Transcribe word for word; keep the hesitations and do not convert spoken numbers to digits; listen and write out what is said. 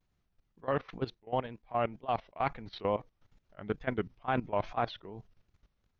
Roaf was born in Pine Bluff, Arkansas, and attended Pine Bluff High School.